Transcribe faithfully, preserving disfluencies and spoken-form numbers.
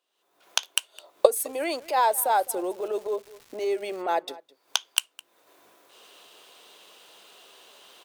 Osimiri nke asaa toro ogologo na-eri mmadụ.